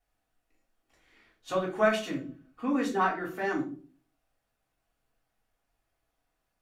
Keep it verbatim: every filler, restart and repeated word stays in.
So the question, who is not your family?